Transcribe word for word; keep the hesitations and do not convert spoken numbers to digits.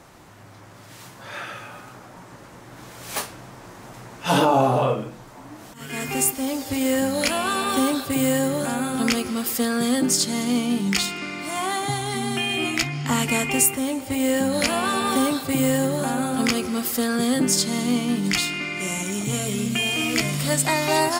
I got this thing for you, thing for you, to make my feelings change. I got this thing for you, thing for you, to make my feelings change. Cause I love